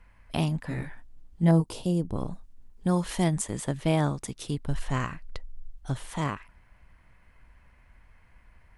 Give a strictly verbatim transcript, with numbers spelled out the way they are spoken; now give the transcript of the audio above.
anchor, no cable, no fences avail to keep a fact a fact.